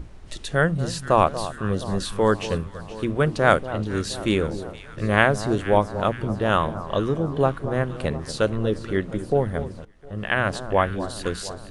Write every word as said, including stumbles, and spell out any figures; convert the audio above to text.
To turn his thoughts from his misfortune, he went out into this field, and as he was walking up and down, a little black mannikin suddenly appeared before him, and asked why he was so sad.